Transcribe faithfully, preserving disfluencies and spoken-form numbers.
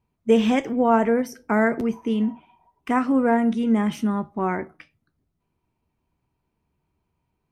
The headwaters are within Kahurangi National Park.